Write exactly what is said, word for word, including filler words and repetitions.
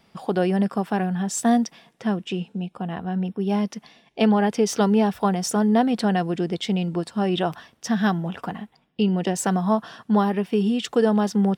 خدایان کافران هستند توجیه می کند و می گوید امارت اسلامی افغانستان نمیتونه وجود چنین بت‌هایی را تحمل کند. این مجسمه ها معرفی هیچ کدام از